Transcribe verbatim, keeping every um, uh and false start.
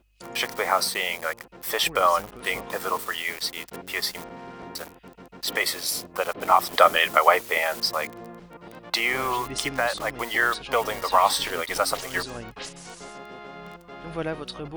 particularly how seeing like Fishbone being pivotal for you, see P O C and spaces that have been often dominated by white bands, like, do you keep that, like, when you're building the roster, like, is that something you're... Voilà votre beau